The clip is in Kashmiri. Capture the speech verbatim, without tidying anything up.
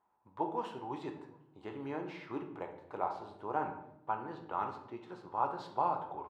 بہٕ گوٚژھ روٗزِتھ ییٚلہِ میٛٲنۍ شُرۍ پرٛیکٹِکل کلاسس دوران پنٛنِس ڈانس ٹیچرس وادس واد کوٚر۔